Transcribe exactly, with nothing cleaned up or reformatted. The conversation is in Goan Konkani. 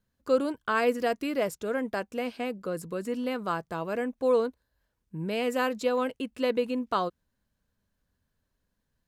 करून आयज रातीं रॅस्टॉरंटांतलें हें गजबजिल्लें वातावरण पळोवन मेजार जेवण इतले बेगीन पाव